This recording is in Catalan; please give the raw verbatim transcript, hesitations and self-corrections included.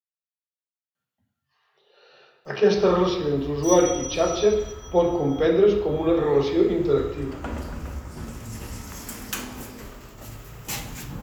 Aquesta relació entre usuari i xarxa pot comprendre's com una relació interactiva.